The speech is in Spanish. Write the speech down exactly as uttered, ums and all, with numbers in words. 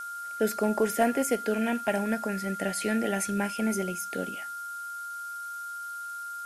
Los concursantes se turnan para una concentración de las imágenes de la historia.